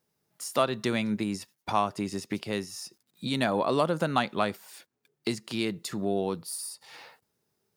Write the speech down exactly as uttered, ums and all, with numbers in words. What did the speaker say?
started doing these parties is because, you know, a lot of the nightlife is geared towards